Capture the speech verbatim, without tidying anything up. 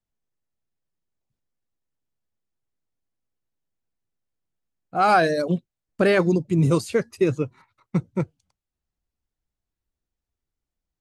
Ah, é um prego no pneu, certeza.